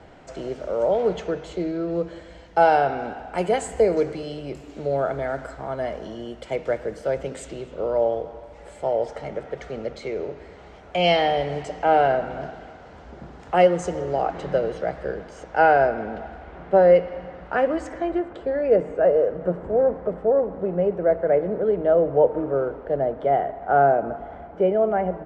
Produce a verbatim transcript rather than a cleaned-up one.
Steve Earle, which were two, um, I guess there would be more Americana-y type records, so I think Steve Earle falls kind of between the two. And um, I listened a lot to those records. Um, but I was kind of curious. I, before before we made the record, I didn't really know what we were going to get. Um, Daniel and I had